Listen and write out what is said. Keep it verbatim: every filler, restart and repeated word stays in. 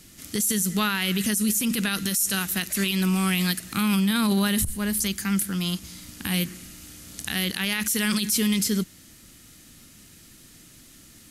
This is why, because we think about this stuff at three in the morning, like, oh no, what if what if they come for me? I I, I accidentally tuned into the